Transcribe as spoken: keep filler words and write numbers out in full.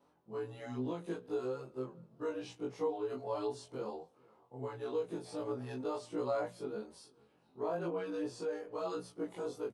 When you look at the, the British petroleum oil spill, or when you look at some of the industrial accidents, right away they say, well, it's because the